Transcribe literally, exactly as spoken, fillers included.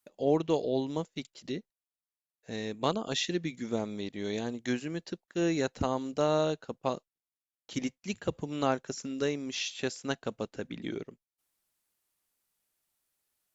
Orada olma fikri e, bana aşırı bir güven veriyor. Yani gözümü tıpkı yatağımda kapa kilitli kapımın arkasındaymışçasına kapatabiliyorum.